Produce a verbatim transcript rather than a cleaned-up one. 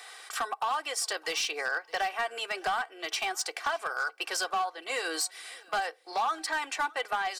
from August of this year that I hadn't even gotten a chance to cover because of all the news, but longtime Trump advisor